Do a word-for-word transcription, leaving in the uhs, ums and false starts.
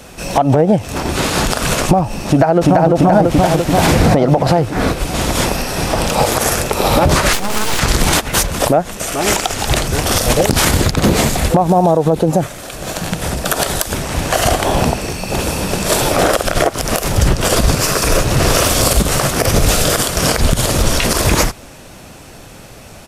ăn với nhỉ mau đa lực đa lực đa lực này bọc say đó mau mau mau rụp vào chân xem